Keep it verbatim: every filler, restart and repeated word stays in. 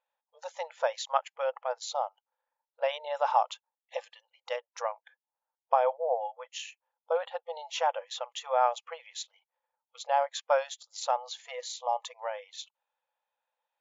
with a thin face much burnt by the sun, lay near the hut, evidently dead drunk, by a wall which, though it had been in shadow some two hours previously, was now exposed to the sun's fierce slanting rays.